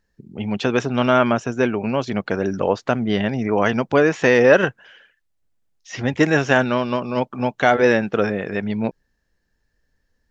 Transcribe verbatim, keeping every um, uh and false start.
Y muchas veces no nada más es del uno, sino que del dos también. Y digo, ay, no puede ser. ¿Sí me entiendes? O sea, no, no, no, no cabe dentro de, de mi... mu-